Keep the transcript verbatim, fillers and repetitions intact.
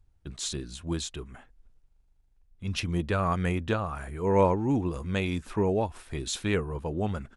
His wisdom. Inchi Midar may die, or our ruler may throw off his fear of a woman,